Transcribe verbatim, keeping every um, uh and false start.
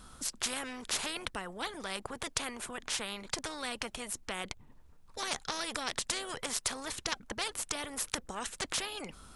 Jem chained by one leg with a ten-foot chain to the leg of his bed. Why, all you got to do is to lift up the bedstead and slip off the chain.